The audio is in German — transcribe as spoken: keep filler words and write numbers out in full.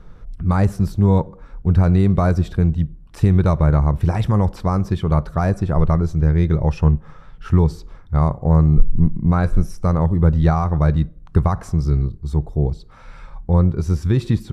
meistens nur Unternehmen bei sich drin, die zehn Mitarbeiter haben. Vielleicht mal noch zwanzig oder dreißig, aber dann ist in der Regel auch schon Schluss. Ja, und meistens dann auch über die Jahre, weil die gewachsen sind, so groß. Und es ist wichtig zu